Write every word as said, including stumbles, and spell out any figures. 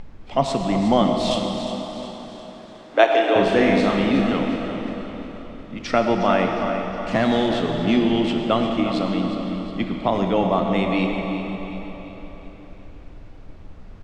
possibly months. Back in those days, I mean, you know, you travel by camels or mules or donkeys. I mean, you could probably go about maybe